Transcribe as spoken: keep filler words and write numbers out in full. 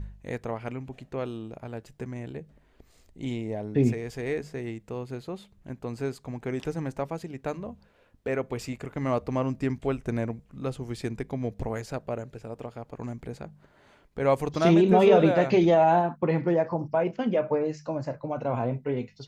eh, trabajarle un poquito al, al H T M L y al sí. C S S y todos esos. Entonces, como que ahorita se me está facilitando, pero pues sí, creo que me va a tomar un tiempo el tener la suficiente como proeza para empezar a trabajar para una empresa. Pero afortunadamente... Sí, no, y ahorita la... que ya, por ejemplo, ya con Python ya puedes comenzar como a trabajar en proyectos